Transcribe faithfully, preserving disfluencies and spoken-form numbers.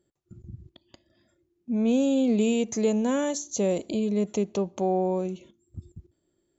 мы little nastya или ты тупой